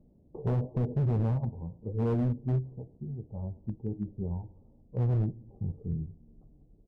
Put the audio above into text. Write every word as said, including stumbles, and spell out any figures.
Trois statues de marbre, réalisées chacune par un sculpteur différent, ornent son sommet.